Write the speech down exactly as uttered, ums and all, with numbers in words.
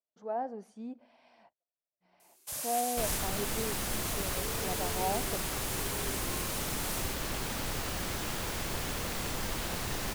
Bourgeoise aussi, très arrêtée aussi sur sur l'apparence.